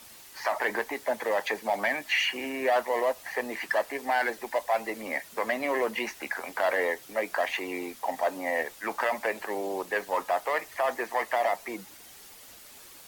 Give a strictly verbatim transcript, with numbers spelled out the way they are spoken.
s-a pregătit pentru acest moment și a evoluat semnificativ, mai ales după pandemie. Domeniul logistic, în care noi ca și companie lucrăm pentru dezvoltatori, s-a dezvoltat rapid